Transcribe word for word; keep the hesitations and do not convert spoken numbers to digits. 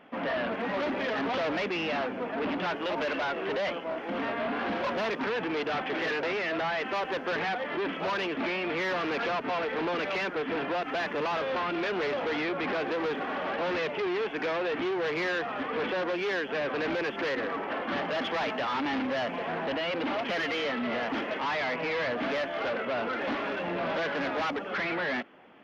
And so maybe uh, we can talk a little bit about today. That occurred to me, Doctor Kennedy, and I thought that perhaps this morning's game here on the Cal Poly Pomona campus has brought back a lot of fond memories for you, because it was only a few years ago that you were here for several years as an administrator. That's right, Don, and uh, today Mister Kennedy and uh, I are here as guests of uh, President Robert Kramer.